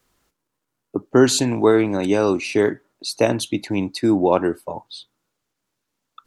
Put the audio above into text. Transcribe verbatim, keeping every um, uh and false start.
A person wearing a yellow shirt stands between two waterfalls.